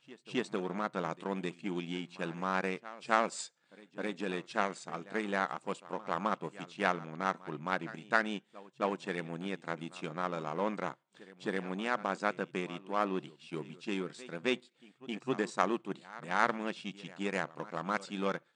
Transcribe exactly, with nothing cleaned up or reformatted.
și este urmată la tron de fiul ei cel mare, Charles. Regele Charles al treilea a fost proclamat oficial monarhul Marii Britanii la o ceremonie tradițională la Londra. Ceremonia bazată pe ritualuri și obiceiuri străvechi include saluturi de armă și citirea proclamațiilor